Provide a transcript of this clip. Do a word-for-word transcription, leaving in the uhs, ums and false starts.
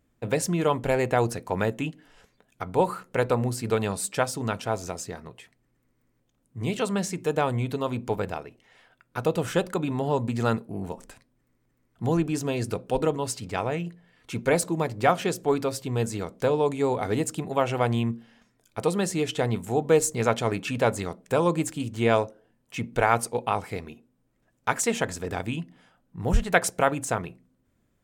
vesmírom prelietajúce kométy a Boh preto musí do neho z času na čas zasiahnuť. Niečo sme si teda o Newtonovi povedali a toto všetko by mohol byť len úvod. Mohli by sme ísť do podrobností ďalej, či preskúmať ďalšie spojitosti medzi jeho teológiou a vedeckým uvažovaním, a to sme si ešte ani vôbec nezačali čítať z jeho teologických diel či prác o alchémii. Ak ste však zvedaví, môžete tak spraviť sami.